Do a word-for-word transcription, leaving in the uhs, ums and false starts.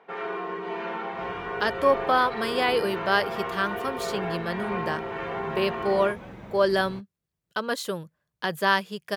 ꯑꯇꯣꯞꯄ ꯃꯌꯥꯏ ꯑꯣꯏꯕ ꯍꯤꯊꯥꯡꯐꯝꯁꯤꯡꯒꯤ ꯃꯅꯨꯡꯗ ꯕꯦꯄꯣꯔ, ꯀꯣꯜꯂꯝ ꯑꯃꯁꯨꯡ ꯑꯖꯥꯍꯤꯀꯝ